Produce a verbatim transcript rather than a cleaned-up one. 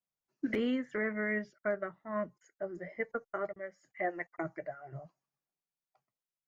These rivers are the haunts of the hippopotamus and the crocodile.